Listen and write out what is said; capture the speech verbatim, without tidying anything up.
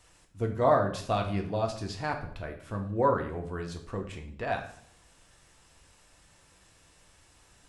The guards thought he had lost his appetite from worry over his approaching death.